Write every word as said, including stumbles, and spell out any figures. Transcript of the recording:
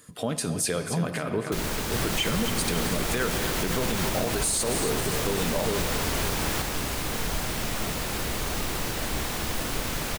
point to them and say, like, oh my God, look what, look what Germany's doing. Like, they're, they're building all this solar, they're building all of